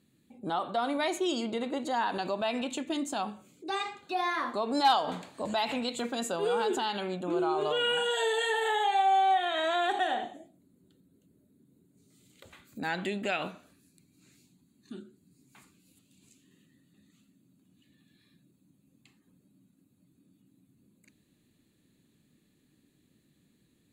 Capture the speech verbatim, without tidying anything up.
Nope, don't erase he. You did a good job. Now go back and get your pencil. That's job. Go no. Go back and get your pencil. We don't have time to redo it all over. Now do go.